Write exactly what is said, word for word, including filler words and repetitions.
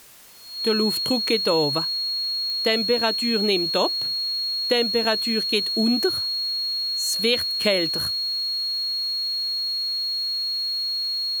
Der Luftdruck geht runter. Temperatur nimmt ab. Temperatur geht unter. Es wird kälter.